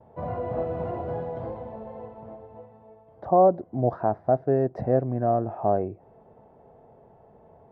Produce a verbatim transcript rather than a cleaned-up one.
تاد مخفف ترمینال های